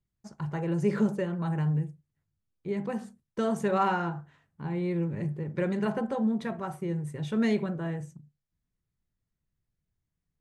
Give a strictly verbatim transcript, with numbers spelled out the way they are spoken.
hasta que los hijos sean más grandes. Y después todo se va a ir, este, pero mientras tanto, mucha paciencia. Yo me di cuenta de eso.